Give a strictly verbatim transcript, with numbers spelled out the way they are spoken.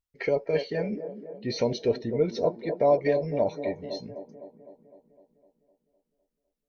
Körperchen, die sonst durch die Milz abgebaut werden, nachgewiesen.